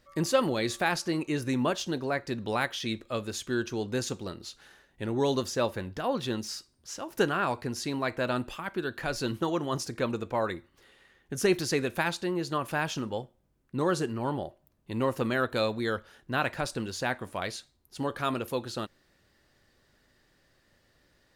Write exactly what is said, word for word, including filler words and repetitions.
In some ways, fasting is the much-neglected black sheep of the spiritual disciplines. In a world of self-indulgence, self-denial can seem like that unpopular cousin no one wants to come to the party. It's safe to say that fasting is not fashionable, nor is it normal. In North America, we are not accustomed to sacrifice. It's more common to focus on